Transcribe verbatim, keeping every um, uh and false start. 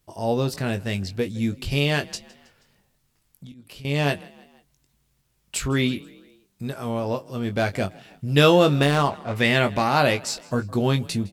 all those kind of things. But you can't, you can't treat, no, well, let me back up. No amount of antibiotics are going to